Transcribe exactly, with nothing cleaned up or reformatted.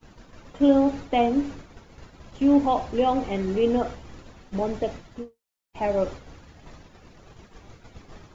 Clothestan, Chew Hock Leong and Leonard Montague Harrod.